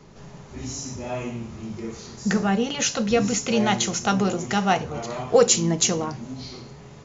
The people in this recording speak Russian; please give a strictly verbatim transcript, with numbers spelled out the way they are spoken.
Говорили, чтоб я быстрее начал с тобой разговаривать. Очень начала.